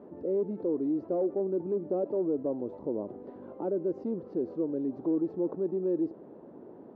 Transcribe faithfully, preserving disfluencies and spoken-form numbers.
ედიტორის დაუყოვნებლივ დატოვება მოსთხოვა. არა და სივრცეს, რომელიც გორის მოქმედი მერის